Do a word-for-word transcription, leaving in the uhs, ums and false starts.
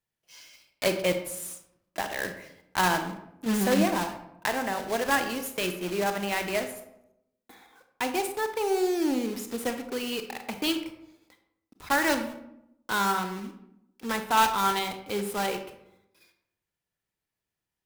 it gets better. Um, mm-hmm. So yeah, I don't know. What about you, Stacy? Do you have any ideas? I guess nothing specifically. I think part of um, my thought on it is like,